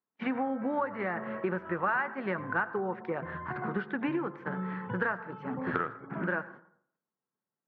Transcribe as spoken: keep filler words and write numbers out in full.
чревоугодия и воспевателем готовки. Откуда что берется? Здравствуйте. Здравствуйте. Здравствуйте.